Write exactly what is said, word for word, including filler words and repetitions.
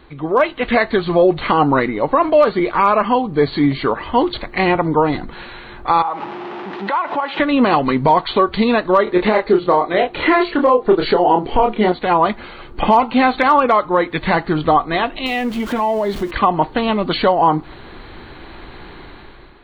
Great Detectives of Old Time Radio. From Boise, Idaho, this is your host, Adam Graham. Um, got a question? Email me, box thirteen at great detectives dot net. Cast your vote for the show on Podcast Alley, podcast alley dot great detectives dot net, and you can always become a fan of the show on